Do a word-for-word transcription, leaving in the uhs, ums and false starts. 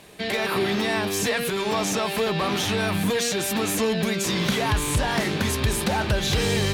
Какая хуйня, все философы бомжи, высший смысл бытия, заебись, пиздато жить.